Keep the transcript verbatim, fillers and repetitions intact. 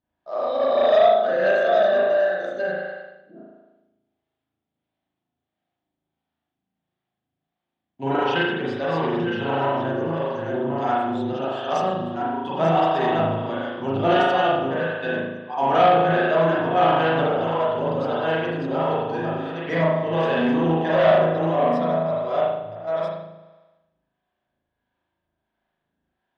آه يا ساتر! ورشدت كريستيانو والانتشار على المستشار أصلًا يعني البرتغال أصلًا البرتغال يا اسطى كانت عمرها ما كانت دولة عمرها ما كانت دولة أبطال بس تخيل كده تاخد فيها بطولة زي اليورو كده بطولة